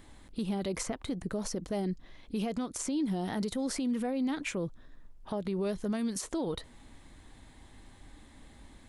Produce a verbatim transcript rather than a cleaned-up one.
He had accepted the gossip then. He had not seen her, and it all seemed very natural, hardly worth a moment's thought.